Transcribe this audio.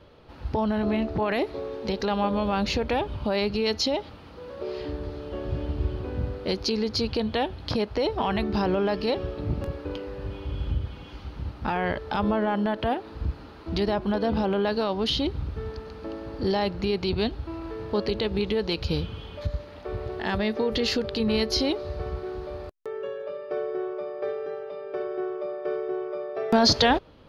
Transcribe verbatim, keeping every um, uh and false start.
পনেরো মিনিট পরে দেখলাম আমার মাংসটা হয়ে গিয়েছে। এই চিলি চিকেনটা খেতে অনেক ভালো লাগে। আর আমার রান্নাটা যদি আপনাদের ভালো লাগে অবশ্যই লাইক দিয়ে দিবেন প্রতিটা ভিডিও দেখে। আমি পুঁটি শুটকি নিয়েছি, মাছটা